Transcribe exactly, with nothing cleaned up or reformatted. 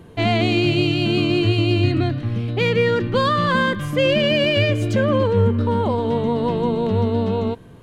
If you'd but cease to call.